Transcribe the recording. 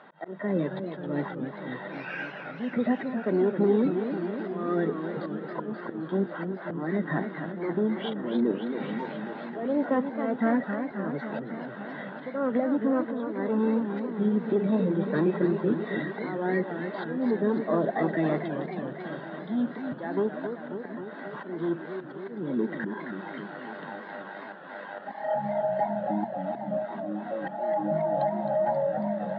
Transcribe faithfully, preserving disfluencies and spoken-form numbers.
तनका यकीन बस गीत रखा कन्नौज में और संगीत हमारा था नदीम शाइनी गाने का गाया था चलो अगला गीत हम आपको सुना रहे हैं गीत दिल है हिंदुस्तानी फिल्म से आवाज सोनू निगम और अलका याग्निक गीत जावेद संगीत ललित का